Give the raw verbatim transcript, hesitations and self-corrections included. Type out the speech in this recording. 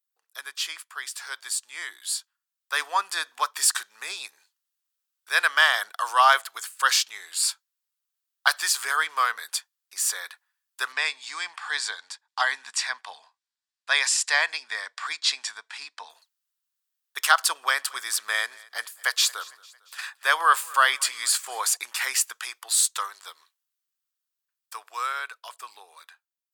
and the chief priest heard this news. They wondered what this could mean. Then a man arrived with fresh news. "At this very moment," he said, "the men you imprisoned are in the temple. They are standing there preaching to the people." The captain went with his men and fetched them. They were afraid to use force in case the people stoned them. The word of the Lord.